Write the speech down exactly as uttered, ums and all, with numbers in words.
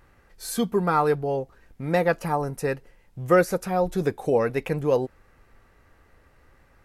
super malleable, mega talented, versatile to the core. They can do a